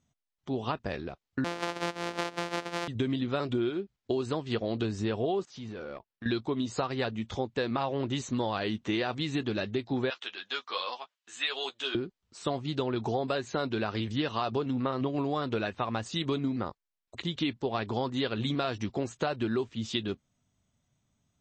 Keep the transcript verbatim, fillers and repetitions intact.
Pour rappel, le deux mille vingt-deux, aux environs de zéro six heures, le commissariat du trentième arrondissement a été avisé de la découverte de deux corps, zéro deux, sans vie dans le grand bassin de la rivière à Bonoumain non loin de la pharmacie Bonoumain. Cliquez pour agrandir l'image du constat de l'officier de